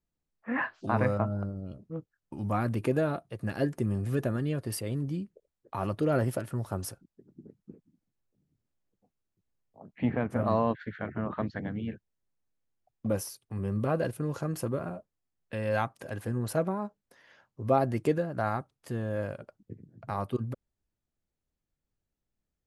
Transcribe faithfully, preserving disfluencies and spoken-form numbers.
عارفها. و... وبعد كده اتنقلت من فيفا تمانية وتسعين دي على طول على فيفا ألفين وخمسة. فيفا الفين اه فيفا الفين وخمسة جميل. فبس ومن بعد ألفين وخمسة بقى آه، لعبت ألفين وسبعة، وبعد كده لعبت آه، على طول